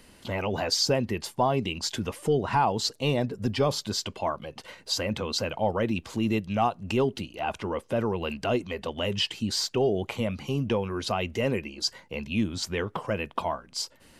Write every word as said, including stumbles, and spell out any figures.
The panel has sent its findings to the full House and the Justice Department. Santos had already pleaded not guilty after a federal indictment alleged he stole campaign donors' identities and used their credit cards.